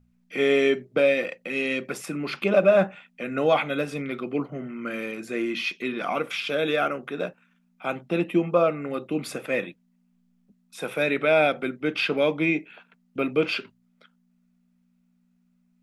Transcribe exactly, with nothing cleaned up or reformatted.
آه، ب- آه، بس المشكلة بقى ان هو احنا لازم نجيب لهم آه، زي ش- عارف الشال يعني وكده. عن تالت يوم بقى نودوهم سفاري. سفاري بقى بالبيتش باجي. بالبيتش.